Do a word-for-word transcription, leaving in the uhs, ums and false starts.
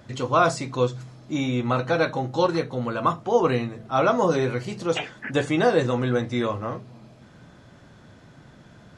derechos básicos y marcar a Concordia como la más pobre. Hablamos de registros de finales dos mil veintidós, ¿no?